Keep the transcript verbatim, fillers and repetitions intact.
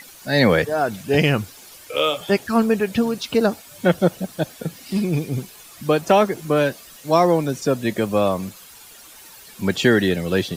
Anyway. God damn. Ugh. They call me the two-inch killer. But talk. But while we're on the subject of um, maturity in a relationship.